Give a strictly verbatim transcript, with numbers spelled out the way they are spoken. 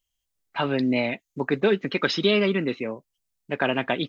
多分ね、僕ドイツ結構知り合いがいるんですよ。だからなんか一